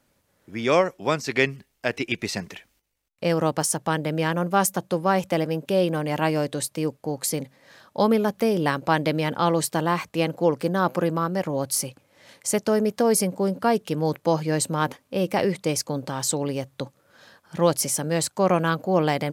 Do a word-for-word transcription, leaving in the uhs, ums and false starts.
We are once again at the epicenter. Euroopassa pandemiaan on vastattu vaihtelevin keinoin ja rajoitustiukkuuksin. Omilla teillään pandemian alusta lähtien kulki naapurimaamme Ruotsi. Se toimi toisin kuin kaikki muut Pohjoismaat, eikä yhteiskuntaa suljettu. Ruotsissa myös koronaan kuolleiden